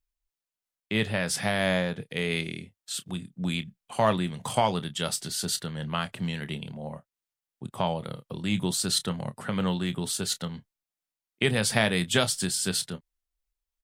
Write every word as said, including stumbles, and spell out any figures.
it has had a, we, we hardly even call it a justice system in my community anymore. We call it a, a legal system or a criminal legal system. It has had a justice system